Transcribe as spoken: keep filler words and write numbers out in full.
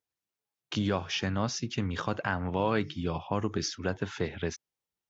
گیاهشناسی که میخواد انواع گیاها رو به صورت فهرست